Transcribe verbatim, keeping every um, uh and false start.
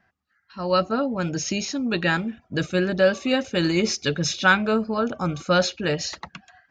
However, when the season began, the Philadelphia Phillies took a stronger hold on first place.